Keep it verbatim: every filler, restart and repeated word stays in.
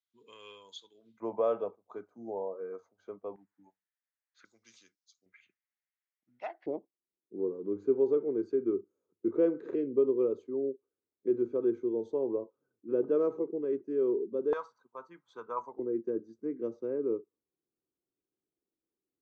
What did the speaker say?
heu, un syndrome global d'à peu près tout, hein, et elle fonctionne pas beaucoup. C'est compliqué, c'est compliqué. D'accord. Voilà, donc c'est pour ça qu'on essaie de de quand même créer une bonne relation et de faire des choses ensemble, hein. La dernière fois qu'on a été, heu bah, d'ailleurs, c'est très pratique parce que la dernière fois qu'on a été à Disney grâce à elle, heu